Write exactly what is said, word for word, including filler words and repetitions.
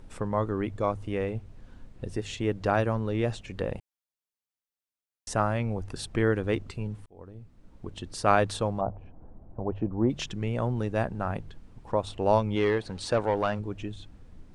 for Marguerite Gauthier, as if she had died only yesterday. Sighing with the spirit of eighteen forty, which had sighed so much, and which had reached me only that night, across long years and several languages,